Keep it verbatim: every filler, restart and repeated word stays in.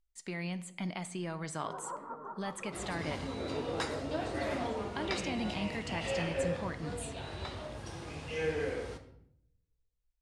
experience, and S E O results. Let's get started. Understanding anchor text and its importance.